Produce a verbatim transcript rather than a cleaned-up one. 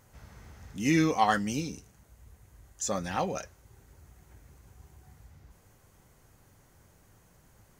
You are me. So now what?